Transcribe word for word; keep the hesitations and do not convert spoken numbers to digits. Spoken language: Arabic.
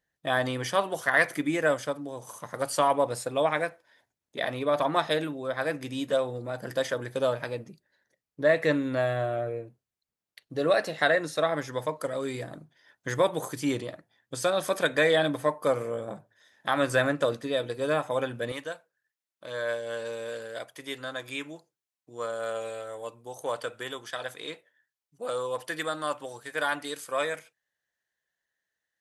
يعني مش هاطبخ حاجات كبيرة، مش هاطبخ حاجات صعبة، بس اللي هو حاجات يعني يبقى طعمها حلو وحاجات جديدة وما أكلتهاش قبل كده والحاجات دي. لكن آه، دلوقتي حاليا الصراحة مش بفكر قوي يعني، مش بطبخ كتير يعني. بس أنا الفترة الجاية يعني بفكر آه، أعمل زي ما أنت قلت لي قبل كده، حوار البانيه ده. آه، أبتدي إن أنا أجيبه و- وأطبخه وأتبله ومش عارف إيه، و- وأبتدي بقى إن أنا أطبخه. كده كده عندي إير فراير.